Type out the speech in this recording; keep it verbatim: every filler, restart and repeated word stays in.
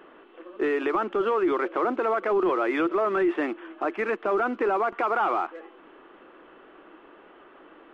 eh, levanto yo, digo, restaurante La Vaca Aurora, y del otro lado me dicen, aquí restaurante La Vaca Brava.